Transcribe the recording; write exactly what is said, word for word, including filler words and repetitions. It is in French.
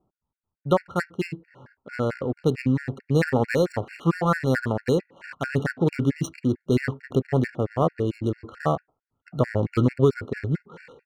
d'emprunter euh, auprès d'une montre néerlandaise, en florin néerlandais, avec un cours de devise qui est d'ailleurs complètement défavorable, et il évoquera dans de nombreuses interviews